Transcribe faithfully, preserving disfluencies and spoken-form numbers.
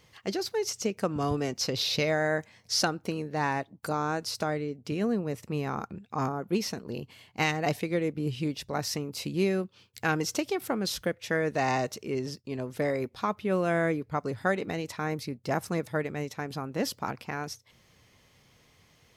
I just wanted to take a moment to share something that God started dealing with me on uh, recently, and I figured it'd be a huge blessing to you. Um, it's taken from a scripture that is, you know, very popular. You've probably heard it many times. You definitely have heard it many times on this podcast.